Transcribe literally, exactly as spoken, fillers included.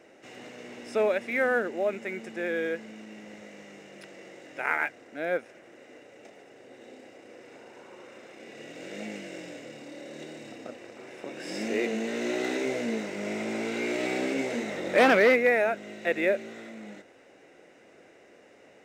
So if you're wanting to do... Damn it, move. For fuck's sake. Anyway, yeah, that idiot.